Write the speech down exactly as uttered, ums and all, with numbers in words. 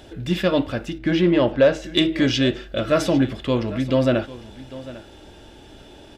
différentes pratiques que j'ai mis en place et que j'ai rassemblées pour toi aujourd'hui dans un article.